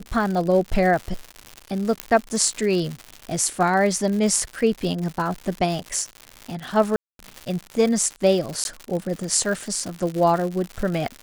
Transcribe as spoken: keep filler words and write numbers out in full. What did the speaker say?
upon the low parapet and looked up the stream as far as the mist creeping about the banks and hovering in thinnest veils over the surface of the water would permit.